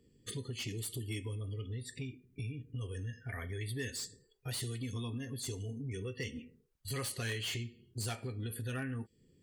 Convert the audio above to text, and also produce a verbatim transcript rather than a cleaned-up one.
Слухачі, у студії Богдан Рудницький і новини Радіо ес бі ес. А сьогодні головне у цьому бюлетені. Зростаючий заклик для Федерального